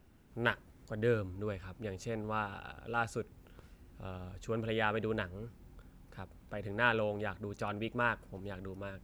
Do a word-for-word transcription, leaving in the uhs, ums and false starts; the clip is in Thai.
หนักกว่าเดิมด้วยครับอย่างเช่นว่าล่าสุดชวนภรรยาไปดูหนังครับไปถึงหน้าโรงอยากดูจอห์นวิกมากผมอยากดูมาก